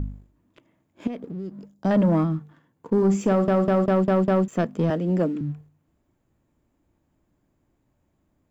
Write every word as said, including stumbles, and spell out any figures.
Hedwig Anwar Ku Xiao Satyalingam